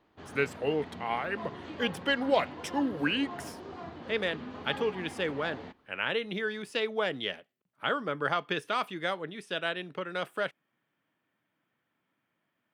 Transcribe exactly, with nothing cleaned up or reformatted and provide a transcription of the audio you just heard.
This whole time? It's been what, two weeks? Hey man, I told you to say when, and I didn't hear you say when yet. I remember how pissed off you got when you said I didn't put enough fresh